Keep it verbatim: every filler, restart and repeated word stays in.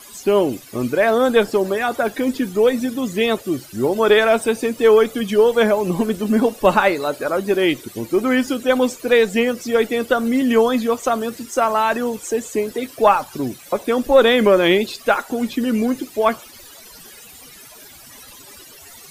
são André Anderson, meio atacante, dois mil e duzentos. João Moreira, sessenta e oito de over, é o nome do meu pai, lateral direito. Com tudo isso, temos trezentos e oitenta milhões de orçamento de salário, sessenta e quatro. Só que tem um porém, mano, a gente tá com um time muito forte.